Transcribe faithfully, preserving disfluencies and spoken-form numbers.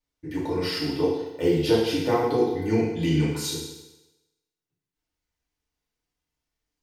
Il più conosciuto è il già citato Gnu Linux.